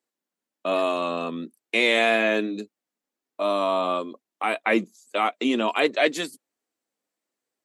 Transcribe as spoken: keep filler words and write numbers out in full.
Um, and um, I, I, I, you know, I, I just,